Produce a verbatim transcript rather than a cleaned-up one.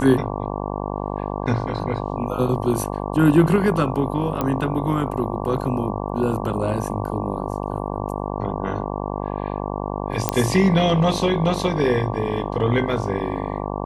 Sí. No, pues yo, yo creo que tampoco, a mí tampoco me preocupa como las verdades incómodas, la verdad. Ajá. Este, sí, no, no soy, no soy de, de problemas de